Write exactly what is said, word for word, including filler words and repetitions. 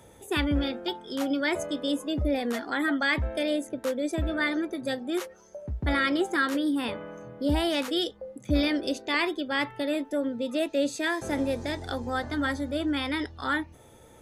Cinematic universe की तीसरी film है। और हम बात करें इसके प्रोड्यूसर के बारे में तो जगदीश पलानीस्वामी है यह। यदि फिल्म स्टार की बात करें तो विजय तेजा, संजय दत्त और गौतम वासुदेव मेनन और